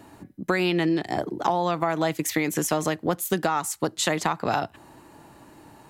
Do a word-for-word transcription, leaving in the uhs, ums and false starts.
brain and all of our life experiences. So I was like, what's the goss? What should I talk about?